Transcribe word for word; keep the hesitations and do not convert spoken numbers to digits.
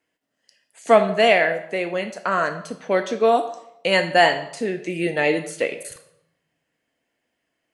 From there, they went on to Portugal and then to the United States.